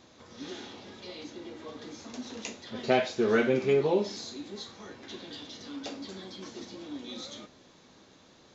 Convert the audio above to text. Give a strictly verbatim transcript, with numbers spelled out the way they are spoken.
Attach the ribbon cables.